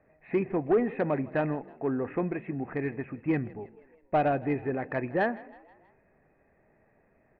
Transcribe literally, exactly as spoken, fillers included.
Se hizo buen samaritano con los hombres y mujeres de su tiempo, para desde la caridad